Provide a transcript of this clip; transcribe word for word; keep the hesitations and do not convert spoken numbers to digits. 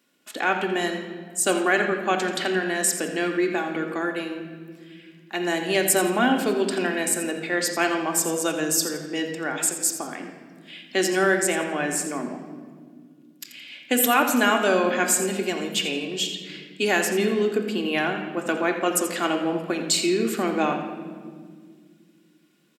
abdomen, some right upper quadrant tenderness, but no rebound or guarding. And then he had some mild focal tenderness in the paraspinal muscles of his sort of mid-thoracic spine. His neuroexam was normal. His labs now, though, have significantly changed. He has new leukopenia with a white blood cell count of one point two from about